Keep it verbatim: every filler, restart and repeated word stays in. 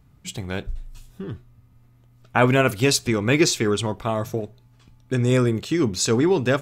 Interesting that... Hmm. I would not have guessed the Omega Sphere was more powerful than the alien cube, so we will definitely